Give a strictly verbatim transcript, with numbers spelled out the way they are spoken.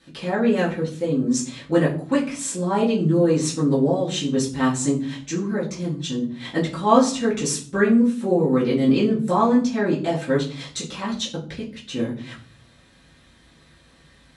carry out her things when a quick sliding noise from the wall she was passing drew her attention and caused her to spring forward in an involuntary effort to catch a picture